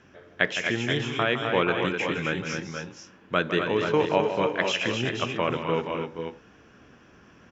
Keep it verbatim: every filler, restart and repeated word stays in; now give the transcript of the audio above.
extremely high-quality treatments, but they also offer extremely affordable